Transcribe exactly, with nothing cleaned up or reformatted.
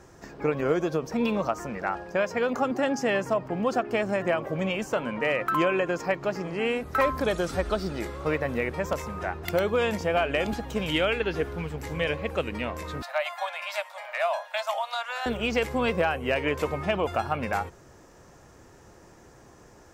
그런 여유도 좀 생긴 것 같습니다. 제가 최근 컨텐츠에서 본모 자켓에 대한 고민이 있었는데 이얼레드 살 것인지 페이크레드 살 것인지 거기에 대한 이야기를 했었습니다. 결국엔 제가 램스킨 이얼레드 제품을 좀 구매를 했거든요. 지금 제가 입고 있는 이 제품인데요. 그래서 오늘은 이 제품에 대한 이야기를 조금 해볼까 합니다.